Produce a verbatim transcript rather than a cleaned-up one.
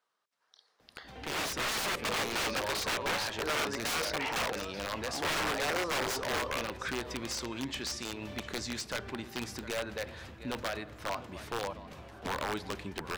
And that's why this all, you know, creative is so interesting, because you start putting things together that nobody thought before. We're always looking to bring